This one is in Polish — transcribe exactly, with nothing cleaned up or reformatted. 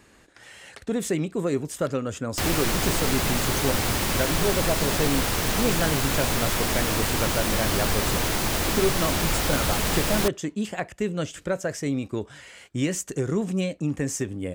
który w Sejmiku Województwa Dolnośląskiego liczy sobie pięciu członków. Prawidłowo zaproszeni nie znaleźli czasu na spotkanie z oszukaczami rangi Abrocowi. Trudno ich sprawa. Ciekawe, czy ich aktywność w pracach Sejmiku jest równie intensywnie